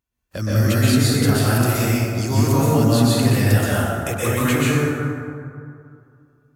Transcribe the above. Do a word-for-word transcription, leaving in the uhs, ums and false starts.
Emergency time. You are the ones who get it done at Granger.